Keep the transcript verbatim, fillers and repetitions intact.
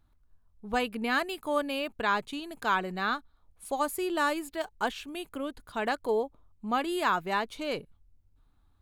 વૈજ્ઞાનિકોને પ્રાચીન કાળના, ફોસીલાઈઝડ અશ્મિકૃત ખડકો મળી આવ્યા છે.